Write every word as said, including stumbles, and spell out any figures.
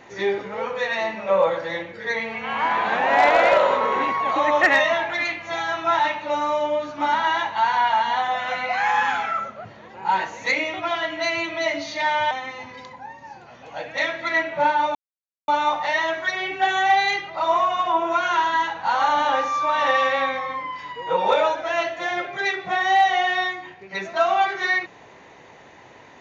to moving in Northern Cream. Oh, every time I close my eyes, I see my name and shine a different power every night. Oh, I, I swear the world better prepare, 'cause Northern